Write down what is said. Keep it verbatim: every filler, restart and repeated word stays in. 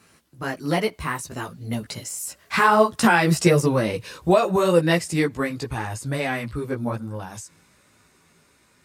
but let it pass without notice. How time steals away. What will the next year bring to pass? May I improve it more than the last?